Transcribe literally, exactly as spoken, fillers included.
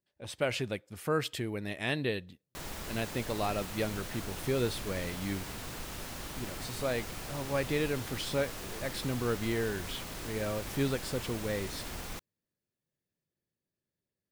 especially like the first two when they ended, and I think a lot of younger people feel this way. You, you know, it's just like, oh, well, I dated him for so, X number of years. You know, it feels like such a waste.